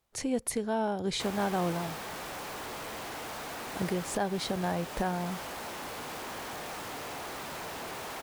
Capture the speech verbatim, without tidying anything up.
הוציא יצירה ראשונה לעולם. הגרסה הראשונה הייתה